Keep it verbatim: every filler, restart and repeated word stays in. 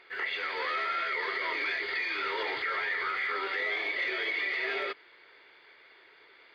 So uh, we're going back to the little driver for the day, two eighty-two.